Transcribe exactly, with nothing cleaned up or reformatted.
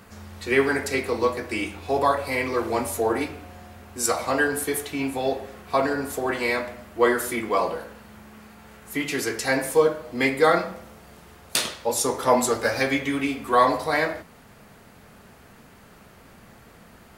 Today we're going to take a look at the Hobart Handler one forty. This is a one hundred fifteen volt, one hundred forty amp wire feed welder. Features a ten foot MIG gun. Also comes with a heavy duty ground clamp.